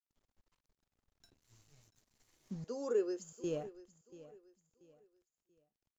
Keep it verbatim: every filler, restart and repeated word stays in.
Дуры вы все!